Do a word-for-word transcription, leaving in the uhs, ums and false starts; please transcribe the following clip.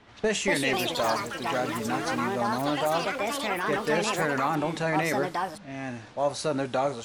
Especially your neighbor's dog. If it drives you nuts and you don't own a dog, get this, turn it on, don't tell your neighbor. And all of a sudden their dog's